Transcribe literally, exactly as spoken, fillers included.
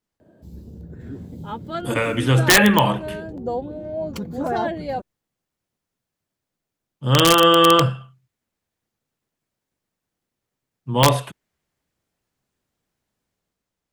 아빠는 Äh, bist du aus Dänemark? 너무 고살이야. Äh, was